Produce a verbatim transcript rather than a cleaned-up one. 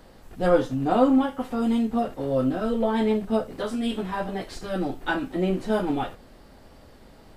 There is no microphone input or no line input. It doesn't even have an external, um, an internal mic.